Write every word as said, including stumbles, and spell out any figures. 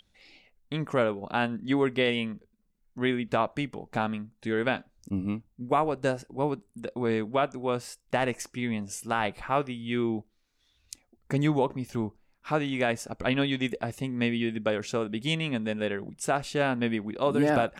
Incredible. And you were getting really top people coming to your event. Mm-hmm. What would that, what would, what was that experience like? How did you, can you walk me through, how did you guys, I know you did, I think maybe you did by yourself at the beginning and then later with Sasha and maybe with others, yeah. but